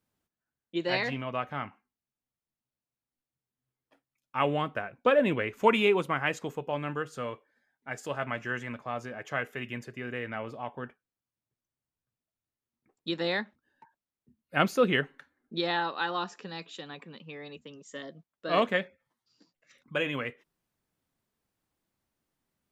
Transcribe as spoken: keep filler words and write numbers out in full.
You there? At gmail dot com. I want that. But anyway, forty-eight was my high school football number, so I still have my jersey in the closet. I tried fitting into it the other day, and that was awkward. You there? I'm still here. Yeah, I lost connection. I couldn't hear anything you said. But... Oh, okay. But anyway,